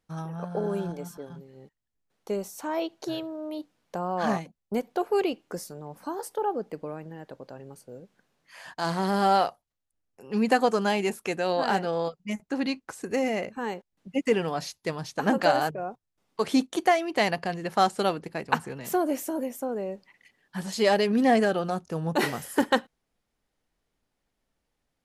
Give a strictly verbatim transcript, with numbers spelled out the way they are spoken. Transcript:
が多いんですよあね。で、最あ、なる近見たはい。ネットフリックスのファーストラブってご覧になられたことあります？ああ、見たことないですけど、あはい。の、ネットフリックスではい。出てるのは知ってました。あ、本当でなんか、あのすか？こう筆記体みたいな感じでファーストラブって書いてますあ、よね。そうです、そうです、そうです。私、あれ見ないだろうなって思ってます。